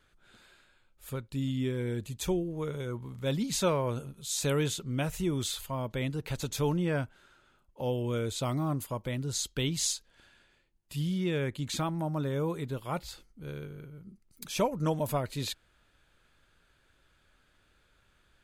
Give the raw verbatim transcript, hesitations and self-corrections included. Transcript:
Fordi øh, de to øh, walisere, Cerys Matthews fra bandet Katatonia og øh, sangeren fra bandet Space, de øh, gik sammen om at lave et ret øh, sjovt nummer faktisk.